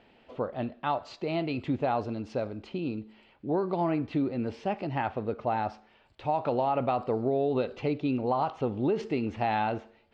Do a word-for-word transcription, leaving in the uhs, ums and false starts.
for an outstanding two thousand seventeen. We're going to, in the second half of the class, talk a lot about the role that taking lots of listings has